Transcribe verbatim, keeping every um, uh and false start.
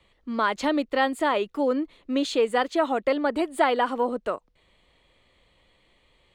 माझ्या मित्रांचं ऐकून मी शेजारच्या हॉटेलमध्येच जायला हवं होतं.